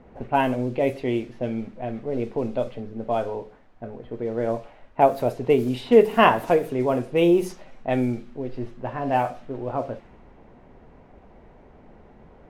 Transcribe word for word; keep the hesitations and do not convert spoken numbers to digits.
the plan, and we'll go through some um, really important doctrines in the Bible, um, which will be a real help to us today. You should have, hopefully, one of these, um, which is the handout that will help us.